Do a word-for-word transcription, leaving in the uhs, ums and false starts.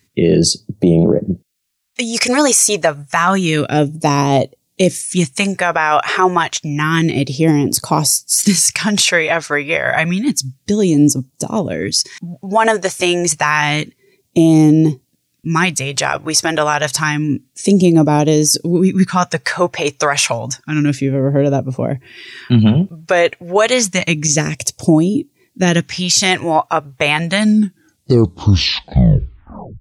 is being written. You can really see the value of that if you think about how much non-adherence costs this country every year. I mean, it's billions of dollars. One of the things that in my day job we spend a lot of time thinking about is we, we call it the copay threshold. I don't know if you've ever heard of that before. Mm-hmm. But what is the exact point that a patient will abandon their prescription?